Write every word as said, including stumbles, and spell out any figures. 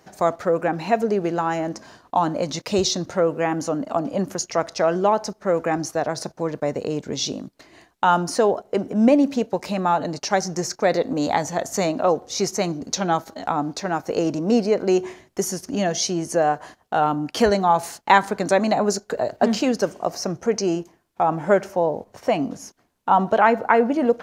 for a program heavily reliant on education programs, on, on infrastructure, a lot of programs that are supported by the aid regime. Um, so many people came out and they tried to discredit me as saying, "Oh, she's saying turn off, um, turn off the aid immediately. This is, you know, she's uh, um, killing off Africans." I mean, I was uh, accused of, of some pretty um, hurtful things. Um, but I, I really look